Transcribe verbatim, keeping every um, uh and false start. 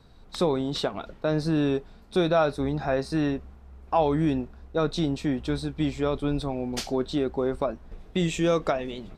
受影响了，但是最大的主因还是奥运要进去，就是必须要遵从我们国际的规范，必须要改名